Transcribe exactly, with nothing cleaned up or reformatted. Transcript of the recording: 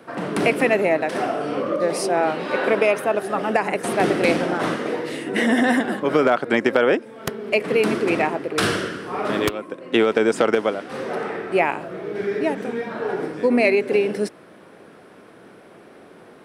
Ik vind het heerlijk. Dus uh, ik probeer zelfs nog een dag extra te krijgen. Maar... Hoeveel dagen traint u per week? Ik train nu twee dagen per week. En je wilt, je wilt de soort de ballen? Ja. Ja toch. Hoe meer je traint, hoe